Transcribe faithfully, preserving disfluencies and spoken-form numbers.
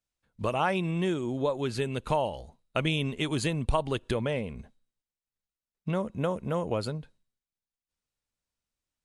But I knew what was in the call. I mean, it was in public domain. No, no, no, it wasn't.